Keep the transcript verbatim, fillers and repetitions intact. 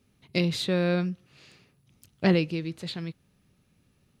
És ö, eléggé vicces, amikor